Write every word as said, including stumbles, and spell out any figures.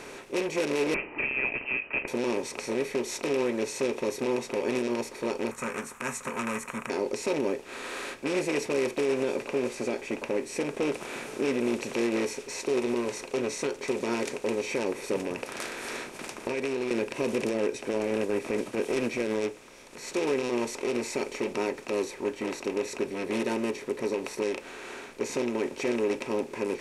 In general, to masks, and if you're storing a surplus mask, or any mask for that matter, it's best to always keep it out of sunlight. The easiest way of doing that, of course, is actually quite simple. All you need to do is store the mask in a satchel bag on a shelf somewhere. Ideally in a cupboard where it's dry and everything, but in general, storing a mask in a satchel bag does reduce the risk of U V damage, because obviously the sunlight generally can't penetrate